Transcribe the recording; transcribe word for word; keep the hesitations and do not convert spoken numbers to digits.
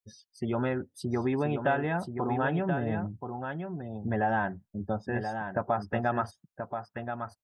Si yo me, si yo vivo si en yo Italia, me, si yo por, vivo un año, Italia me, por un año me, me la dan. Entonces, me la dan. capaz Entonces, tenga más, capaz tenga más